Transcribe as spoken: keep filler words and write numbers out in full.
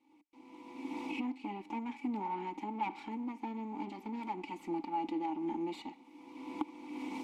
یاد گرفتم وقتی ناراحتم لبخند بزنم و اجازه ندم کسی متوجه درونم بشه.